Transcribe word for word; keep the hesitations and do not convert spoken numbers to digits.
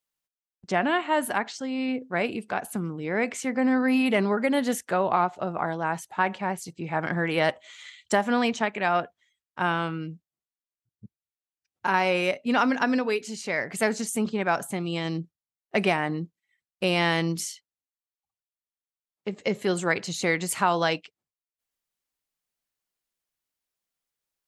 Jenna has actually, right? You've got some lyrics you're going to read, and we're going to just go off of our last podcast. If you haven't heard it yet, definitely check it out. Um, I, you know, I'm, I'm going to wait to share because I was just thinking about Simeon again, and it, it feels right to share just how like